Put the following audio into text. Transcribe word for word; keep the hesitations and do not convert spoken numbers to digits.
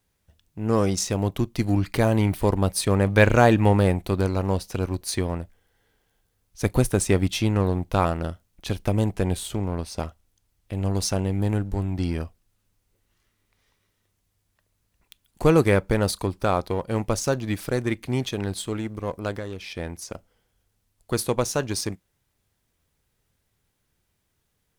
Noi siamo tutti vulcani in formazione e verrà il momento della nostra eruzione. Se questa sia vicino o lontana, certamente nessuno lo sa, e non lo sa nemmeno il buon Dio. Quello che hai appena ascoltato è un passaggio di Friedrich Nietzsche nel suo libro La Gaia Scienza. Questo passaggio è semplicemente